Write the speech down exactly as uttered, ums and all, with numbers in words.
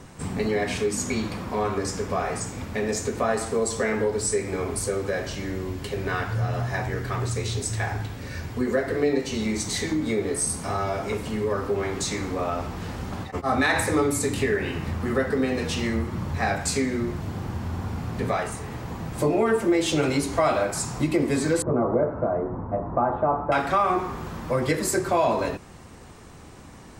and you actually speak on this device. And this device will scramble the signal so that you cannot uh, have your conversations tapped. We recommend that you use two units uh, if you are going to uh, uh, maximum security. We recommend that you have two devices. For more information on these products, you can visit us on our website at spy shops dot com or give us a call at